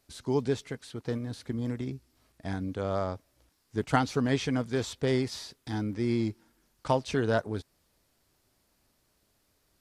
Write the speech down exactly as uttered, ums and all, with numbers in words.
school districts within this community, and uh, the transformation of this space and the culture that was